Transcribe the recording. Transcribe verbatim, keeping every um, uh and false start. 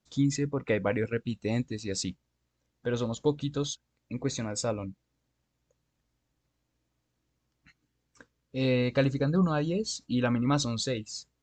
quince porque hay varios repitentes y así. Pero somos poquitos en cuestión al salón. Eh, califican de uno a diez y la mínima son seis.